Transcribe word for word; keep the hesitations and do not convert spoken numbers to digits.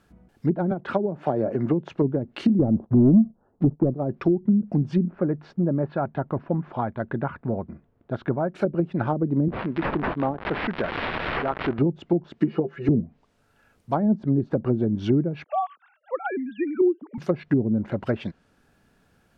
Mit einer Trauerfeier im Würzburger Kiliansdom ist der drei Toten und sieben Verletzten der Messerattacke vom Freitag gedacht worden. Das Gewaltverbrechen habe die Menschen bis ins Mark erschüttert, sagte Würzburgs Bischof Jung. Bayerns Ministerpräsident Söder sprach von verstörenden Verbrechen.